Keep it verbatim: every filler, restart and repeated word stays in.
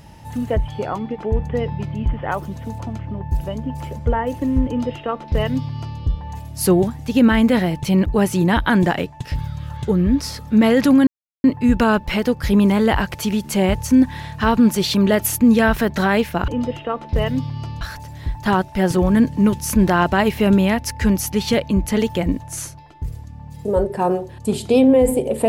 Zusätzliche Angebote wie dieses auch in Zukunft notwendig bleiben in der Stadt Bern. So die Gemeinderätin Ursina Anderegg. Und Meldungen über pädokriminelle Aktivitäten haben sich im letzten Jahr verdreifacht. In der Stadt Bern. Tatpersonen nutzen dabei vermehrt künstliche Intelligenz. Man kann die Stimme